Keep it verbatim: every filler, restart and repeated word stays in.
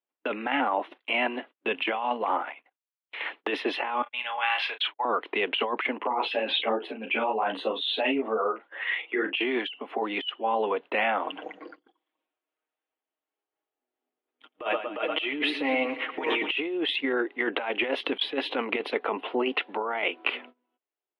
the mouth and the jawline. This is how amino acids work. The absorption process starts in the jawline, so savor your juice before you swallow it down. But, but juicing, when you juice, your, your digestive system gets a complete break.